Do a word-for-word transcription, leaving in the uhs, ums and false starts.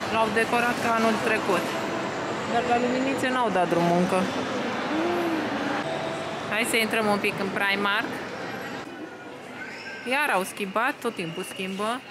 L-au decorat ca anul trecut. Dar la luminițe n-au dat drumul încă. Hai să intrăm un pic în Primark. Iar au schimbat, tot timpul schimbă.